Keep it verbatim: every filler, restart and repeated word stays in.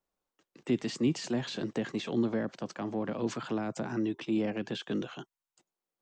Dit is niet slechts een technisch onderwerp dat kan worden overgelaten aan nucleaire deskundigen.